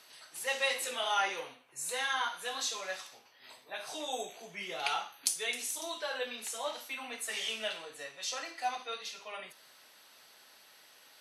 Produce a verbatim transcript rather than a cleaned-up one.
זה בעצם הרעיון, זה, זה מה שהולך פה. לקחו קובייה וניסרו אותה למנסרות, אפילו מציירים לנו את זה, ושואלים כמה פאות יש לכל המנסרות.